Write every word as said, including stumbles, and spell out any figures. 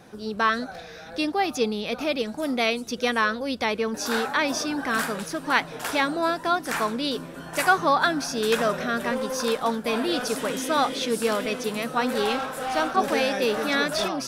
疑问。经过一年的体能训练，一家人为台中市爱心家园出发，骑满九十公里。十九号暗时，落卡嘉义市王殿里一会所受到热情的欢迎，全国会弟兄唱。